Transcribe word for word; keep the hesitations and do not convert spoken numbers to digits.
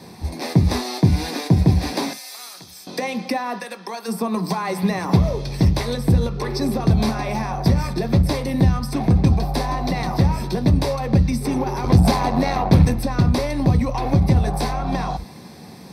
Thank God that the brothers on the rise now. Woo! Endless celebrations all in my house. Yeah. Levitating now, I'm super duper fly now. Yeah. London boy, but D C where I reside now. Put the time in while you always yelling time out.